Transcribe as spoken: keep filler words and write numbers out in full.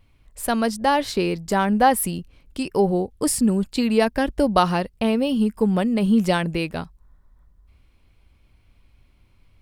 ਸਮਝਦਾਰ ਸ਼ੇਰ ਜਾਣਦਾ ਸੀ ਕੀ ਉਹ ਉਸ ਨੂੰ ਚਿੜੀਆਘਰ ਤੋਂ ਬਾਹਰ ਐਵੇਂ ਹੀ ਘੁੰਮਣ ਨਹੀਂ ਜਾਣ ਦਏਗਾ।